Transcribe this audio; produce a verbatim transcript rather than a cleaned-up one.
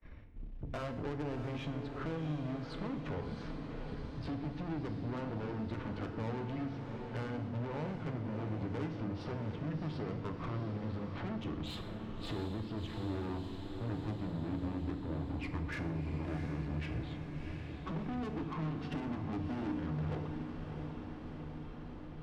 of organizations currently use smartphones. So you can see there's a blend of all these different technologies, and beyond kind of the mobile devices, seventy-three percent are currently using printers. So this is for, you know, printing labor, paperwork, prescriptions, and organizations. Looking at the current state of mobility in health,